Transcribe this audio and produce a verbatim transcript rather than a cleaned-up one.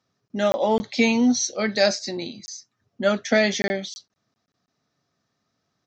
No old kings or destinies, no treasures.